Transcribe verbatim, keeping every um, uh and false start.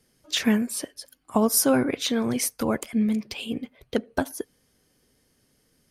Transit also originally stored and maintained the buses.